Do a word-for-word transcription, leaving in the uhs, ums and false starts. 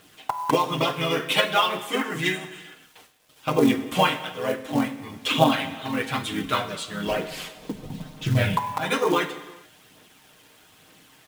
Welcome back to another Ken Dominick food review. How about you point at the right point in time? How many times have you done this in your life? Too many. I never liked